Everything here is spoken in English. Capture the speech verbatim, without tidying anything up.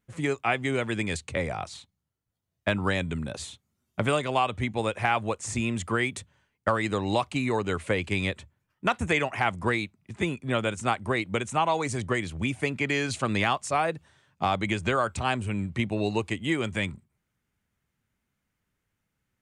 feel I view everything as chaos and randomness. I feel like a lot of people that have what seems great are either lucky or they're faking it. Not that they don't have great think, you know, that it's not great, but it's not always as great as we think it is from the outside. Uh, because there are times when people will look at you and think,